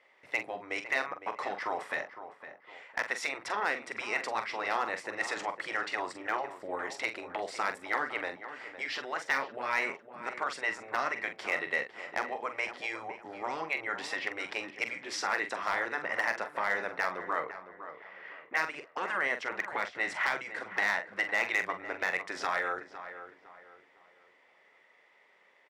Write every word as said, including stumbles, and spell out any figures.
I think will make them a cultural fit. At the same time, to be intellectually honest, and this is what Peter Thiel is known for, is taking both sides of the argument, you should list out why the person is not a good candidate and what would make you wrong in your decision making if you decided to hire them and had to fire them down the road. Now, the other answer to the question is, how do you combat the negative of mimetic desire